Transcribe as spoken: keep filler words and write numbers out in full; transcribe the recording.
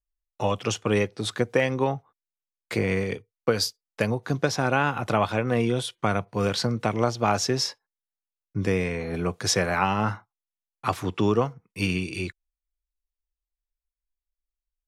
Otros proyectos que tengo que, pues, tengo que empezar a a trabajar en ellos para poder sentar las bases de lo que será a futuro y y